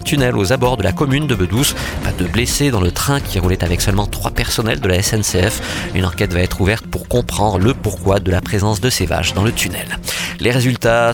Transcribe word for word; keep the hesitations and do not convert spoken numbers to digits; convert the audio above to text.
tunnel aux abords de la commune de Bedous. Pas de blessés dans le train qui roulait avec seulement trois personnels de la S N C F. Une enquête va être ouverte pour comprendre le pourquoi de la présence de ces vaches dans le tunnel. Les résultats